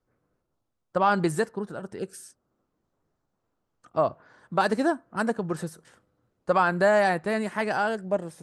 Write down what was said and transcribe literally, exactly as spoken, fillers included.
طبعا بالذات كروت الار تي اكس. اه بعد كده عندك البروسيسور. طبعا ده يعني تاني حاجه اكبر